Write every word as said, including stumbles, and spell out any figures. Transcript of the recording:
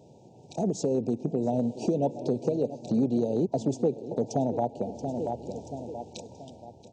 I would say there'd be people lined queuing up to kill you, the U D A. As we speak, they're trying to back you, trying to back you, trying to back you.